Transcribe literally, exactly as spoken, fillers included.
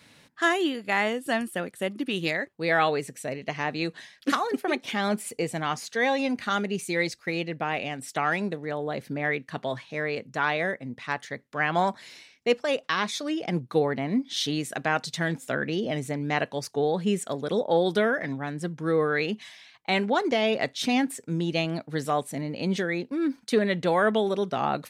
Hi, you guys. I'm so excited to be here. We are always excited to have you. Colin from Accounts is an Australian comedy series created by and starring the real-life married couple Harriet Dyer and Patrick Bramall. They play Ashley and Gordon. She's about to turn thirty and is in medical school. He's a little older and runs a brewery. And one day, a chance meeting results in an injury mm, to an adorable little dog